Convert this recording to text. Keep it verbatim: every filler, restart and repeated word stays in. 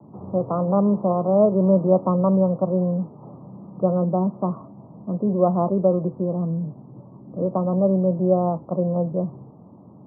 Saya tanam sore, di media tanam yang kering, jangan basah, nanti dua hari baru disiram. Jadi tanamnya di media kering aja.